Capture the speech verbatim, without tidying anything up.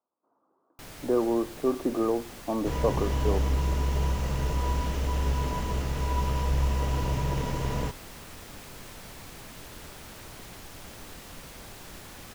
There were thirty girls on the soccer field.